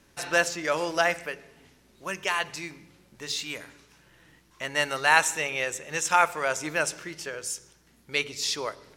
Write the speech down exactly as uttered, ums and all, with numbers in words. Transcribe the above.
God's blessed you your whole life, but what did God do this year? And then the last thing is, and it's hard for us, even as preachers, make it short.